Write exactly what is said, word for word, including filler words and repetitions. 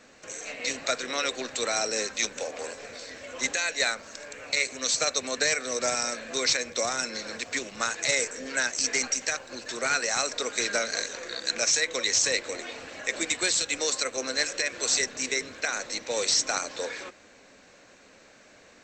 di un patrimonio culturale di un popolo. L'Italia è uno Stato moderno da duecento anni, non di più, ma è una identità culturale altro che da, da secoli e secoli. E quindi questo dimostra come nel tempo si è diventati poi Stato.